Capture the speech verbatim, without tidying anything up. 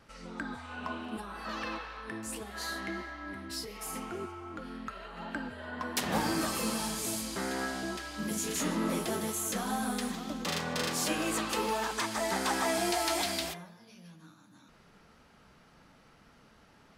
미치준 내가 됐어 시작해